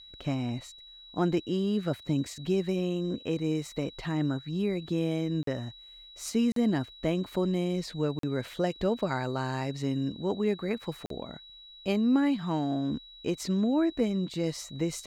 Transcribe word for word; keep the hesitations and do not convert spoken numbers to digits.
podcast. On the eve of Thanksgiving, it is that time of year again, the season of thankfulness where we reflect over our lives and what we are grateful for. In my home, it's more than just this